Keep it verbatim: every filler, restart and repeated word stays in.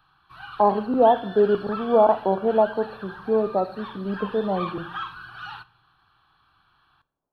Argiak bere burua horrelako presioetatik libre nahi du.